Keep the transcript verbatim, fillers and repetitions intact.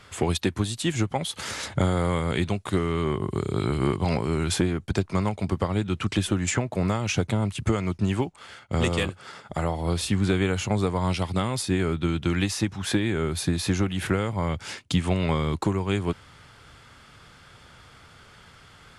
faut rester positif, je pense. Euh, et donc, euh, euh, bon, euh, c'est peut-être maintenant qu'on peut parler de toutes les solutions qu'on a, chacun un petit peu à notre niveau. Euh, Lesquelles ? Alors, euh, si vous avez la chance d'avoir un jardin, c'est euh, de, de laisser pousser euh, ces, ces jolies fleurs euh, qui vont euh, colorer votre